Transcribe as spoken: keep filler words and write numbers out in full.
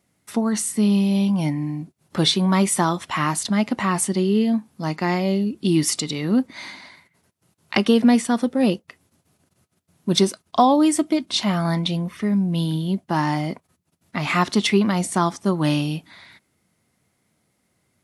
forcing and pushing myself past my capacity like I used to do, I gave myself a break, which is always a bit challenging for me, but I have to treat myself the way